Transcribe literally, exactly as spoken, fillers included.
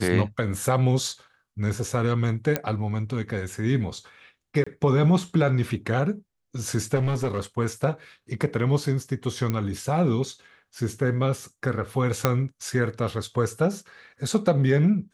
Sí. No pensamos necesariamente al momento de que decidimos. Que podemos planificar sistemas de respuesta y que tenemos institucionalizados sistemas que refuerzan ciertas respuestas. Eso también